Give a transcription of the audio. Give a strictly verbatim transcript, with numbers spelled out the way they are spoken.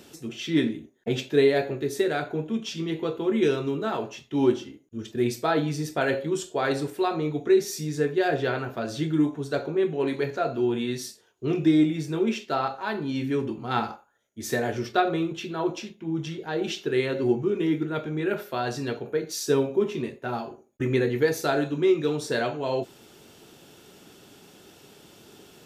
do Chile. A estreia acontecerá contra o time equatoriano na altitude, dos três países para que os quais o Flamengo precisa viajar na fase de grupos da Conmebol Libertadores. Um deles não está a nível do mar, e será justamente na altitude a estreia do rubro-negro na primeira fase na competição continental. O primeiro adversário do Mengão será o Alfa.